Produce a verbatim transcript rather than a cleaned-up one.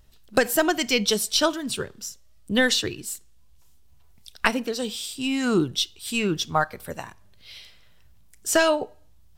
But some of it did just children's rooms, nurseries. I think there's a huge, huge market for that. So